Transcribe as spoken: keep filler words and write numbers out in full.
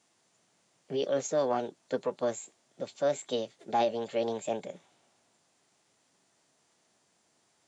We also want to propose the first cave diving training center.